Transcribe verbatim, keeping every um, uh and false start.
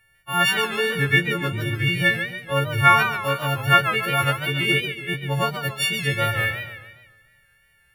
और ध्यान और आध्यात्मिक अभ्यास के लिए एक बहुत अच्छी जगह है।